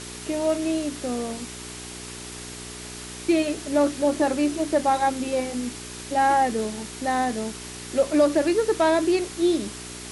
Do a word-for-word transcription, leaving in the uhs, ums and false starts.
Qué bonito. Sí, los, los servicios se pagan bien. Claro, claro. Lo- los servicios se pagan bien y